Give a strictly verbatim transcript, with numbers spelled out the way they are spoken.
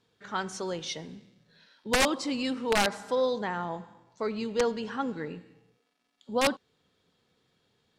consolation. Woe to you who are full now, for you will be hungry. Woe